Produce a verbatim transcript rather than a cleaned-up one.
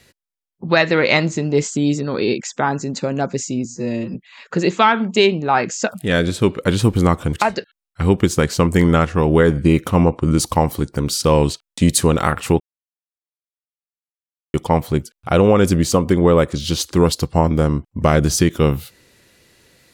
whether it ends in this season or it expands into another season. Because if I'm Din, like, so- yeah, I just hope I just hope it's not. Con- I, d- I hope it's like something natural where they come up with this conflict themselves due to an actual conflict. I don't want it to be something where like it's just thrust upon them by the sake of